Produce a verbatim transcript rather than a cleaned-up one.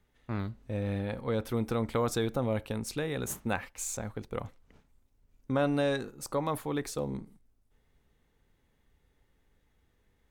Mm. Eh, och jag tror inte de klarar sig utan varken Slay eller Snacks särskilt bra. Men eh, ska man få liksom